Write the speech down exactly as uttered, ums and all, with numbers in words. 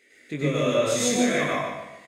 这个修改啊，